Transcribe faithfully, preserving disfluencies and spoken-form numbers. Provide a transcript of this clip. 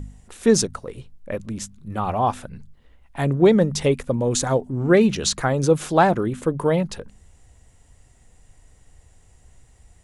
physically, at least not often, and women take the most outrageous kinds of flattery for granted.